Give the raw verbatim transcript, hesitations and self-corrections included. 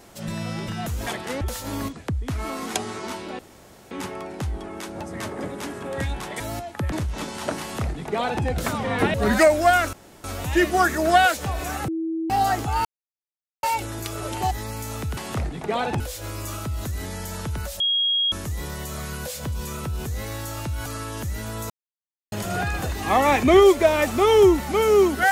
Got a good food, beef food, plus I got a pickle juice for you. You gotta take this game. You go west. Keep working west. You gotta. All right, move, guys, move, move.